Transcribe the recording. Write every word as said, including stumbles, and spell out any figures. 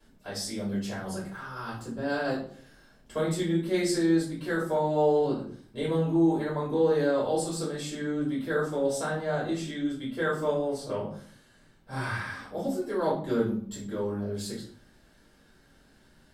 I see on their channels like, ah, Tibet, twenty-two new cases, be careful. Neimangu, Inner Mongolia, also some issues, be careful. Sanya, issues, be careful. So, ah, well, hopefully they're all good to go to another six.